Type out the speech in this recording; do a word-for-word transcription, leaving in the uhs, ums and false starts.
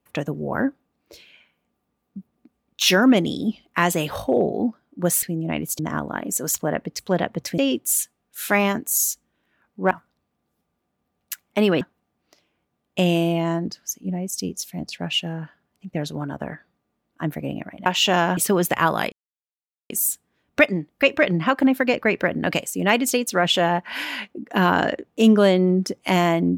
after the war. Germany as a whole was between the United States and the Allies. It was split up, split up between states, France, Russia. Anyway, and was it United States, France, Russia? I think there's one other. I'm forgetting it right now. Russia. So it was the Allies. Britain, Great Britain. How can I forget Great Britain? Okay, so United States, Russia, uh, England, and